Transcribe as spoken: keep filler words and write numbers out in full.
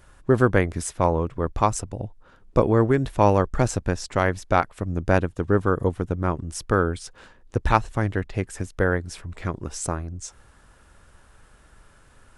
Riverbank is followed where possible, but where windfall or precipice drives back from the bed of the river over the mountain spurs, the pathfinder takes his bearings from countless signs.